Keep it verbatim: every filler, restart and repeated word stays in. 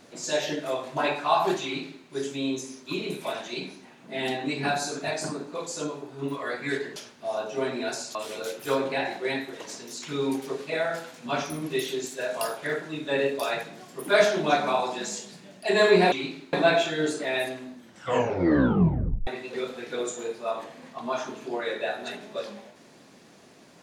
a session of mycophagy, which means eating fungi. And we have some excellent cooks, some of whom are here uh, joining us. Uh, Joe and Kathy Grant, for instance, who prepare mushroom dishes that are carefully vetted by professional mycologists. And then we have lectures and everything that goes with um, a mushroom foray of that length. But